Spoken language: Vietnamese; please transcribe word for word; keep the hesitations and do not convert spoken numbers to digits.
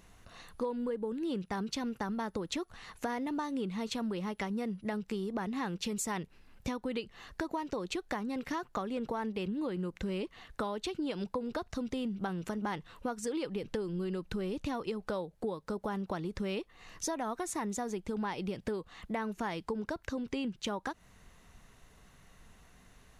gồm mười bốn nghìn tám trăm tám mươi ba tổ chức và năm mươi ba nghìn hai trăm mười hai cá nhân đăng ký bán hàng trên sàn. Theo quy định, cơ quan tổ chức cá nhân khác có liên quan đến người nộp thuế có trách nhiệm cung cấp thông tin bằng văn bản hoặc dữ liệu điện tử người nộp thuế theo yêu cầu của cơ quan quản lý thuế. Do đó, các sàn giao dịch thương mại điện tử đang phải cung cấp thông tin cho các